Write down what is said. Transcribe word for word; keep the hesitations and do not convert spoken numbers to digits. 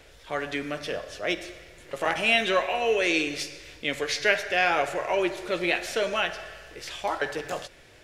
It's hard to do much else, right? If our hands are always, you know, if we're stressed out, if we're always, because we got so much, it's hard to help